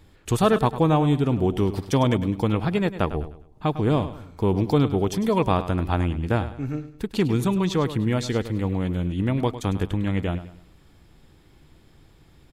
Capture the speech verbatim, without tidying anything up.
조사를 받고 나온 이들은 모두 국정원의 문건을 확인했다고 하고요. 그 문건을 보고 충격을 받았다는 반응입니다. 특히 문성근 씨와 김미화 씨 같은 경우에는 이명박 전 대통령에 대한